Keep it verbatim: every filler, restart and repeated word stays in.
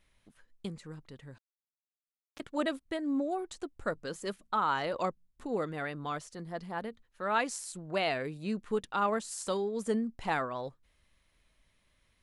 interrupted her. It would have been more to the purpose if I or poor Mary Marston had had it, for I swear you put our souls in peril.